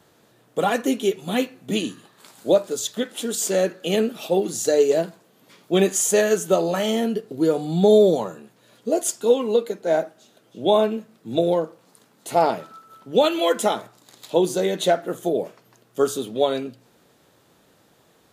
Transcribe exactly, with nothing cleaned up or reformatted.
But I think it might be what the scripture said in Hosea when it says the land will mourn. Let's go look at that one more time. One more time. Hosea chapter four, verses one and